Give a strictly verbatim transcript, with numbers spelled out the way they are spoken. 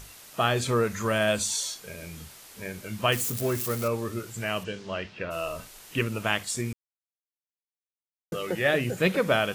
buys her a dress and, and invites the boyfriend over who has now been, like, uh, given the vaccine. So, yeah, you think about it.